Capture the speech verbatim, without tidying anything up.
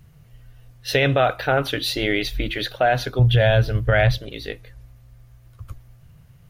Sambach Concert Series features classical, jazz and brass music.